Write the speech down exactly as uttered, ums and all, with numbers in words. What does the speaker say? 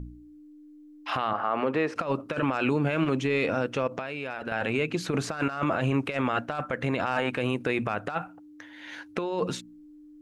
हाँ हाँ, मुझे इसका उत्तर मालूम है। मुझे अ, चौपाई याद आ रही है कि सुरसा नाम अहिन कै माता, पठिन आई कहीं तो ही बाता। तो